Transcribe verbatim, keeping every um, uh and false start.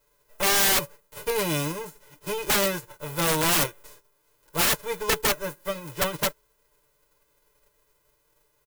of kings. He is the light. Last week we looked at this from John chapter